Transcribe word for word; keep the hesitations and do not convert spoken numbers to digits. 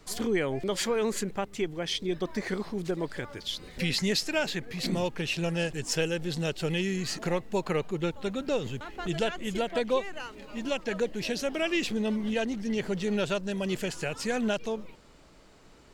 Strują no, swoją sympatię właśnie do tych ruchów demokratycznych. PiS nie straszy, PiS ma określone cele wyznaczone i krok po kroku do tego dąży. I, dla, i, dlatego, i dlatego tu się zebraliśmy. No, ja nigdy nie chodziłem na żadne manifestacje, ale na to